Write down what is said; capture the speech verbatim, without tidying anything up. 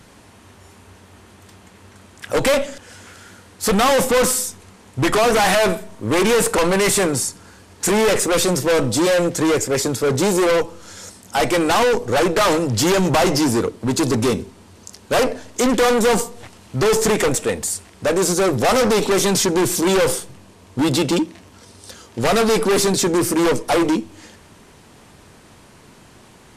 Okay. So now of course, because I have various combinations, three expressions for G M, three expressions for G zero, I can now write down G M by G zero, which is the gain, right, in terms of those three constraints. That is to say, one of the equations should be free of V G T, one of the equations should be free of I D,